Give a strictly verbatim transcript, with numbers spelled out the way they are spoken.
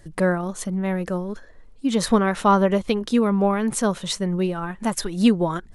"Girl," said Marigold, "you just want our father to think you are more unselfish than we are. That's what you want.